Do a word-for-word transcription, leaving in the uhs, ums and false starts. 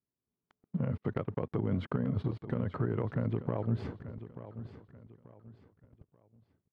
I forgot about the windscreen. This is going to create all kinds of problems.